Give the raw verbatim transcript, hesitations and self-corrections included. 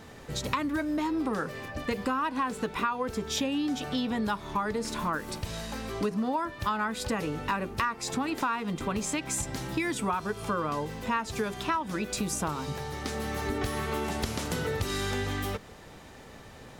And remember that God has the power to change even the hardest heart. With more on our study out of Acts twenty-five and twenty-six, here's Robert Furrow, pastor of Calvary Tucson.